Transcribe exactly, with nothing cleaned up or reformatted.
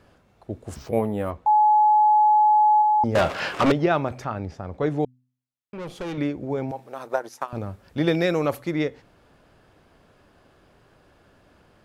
kukufonya, amejaa matani sana. Kwa hivyo Swahili uwe mnahadhari sana. Lile neno unafikiri